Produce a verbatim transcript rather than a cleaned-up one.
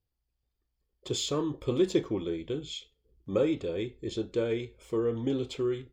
To some political leaders, May Day is a day for a military